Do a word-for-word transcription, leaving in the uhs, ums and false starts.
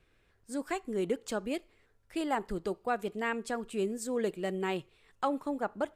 Du khách người Đức cho biết, khi làm thủ tục qua Việt Nam trong chuyến du lịch lần này, ông không gặp bất